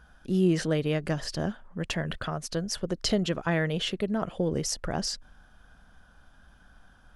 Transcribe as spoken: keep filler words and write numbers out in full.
"Ease, Lady Augusta," returned Constance, with a tinge of irony she could not wholly suppress.